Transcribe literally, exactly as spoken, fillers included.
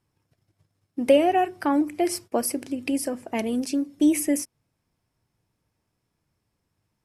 There are countless possibilities of arranging pieces.